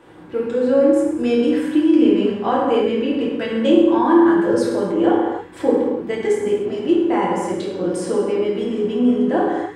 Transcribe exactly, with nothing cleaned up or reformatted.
Protozoans may be free living or they may be depending on others for their food. That is, they may be parasitic also. They may be living in the